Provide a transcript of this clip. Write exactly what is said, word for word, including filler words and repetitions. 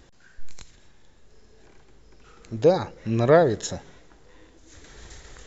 да нравится